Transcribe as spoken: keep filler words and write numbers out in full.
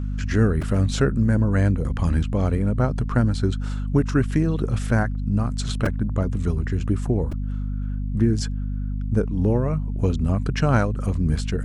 The jury found certain memoranda upon his body and about the premises which revealed a fact not suspected by the villagers before, viz., that Laura was not the child of Mister